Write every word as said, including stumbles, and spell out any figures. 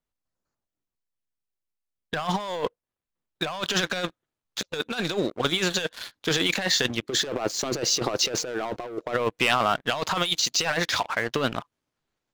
然后，然后就是跟这个，那你的五，我的意思是，就是一开始你不是要把酸菜洗好切丝，然后把五花肉煸了，然后他们一起接下来是炒还是炖呢？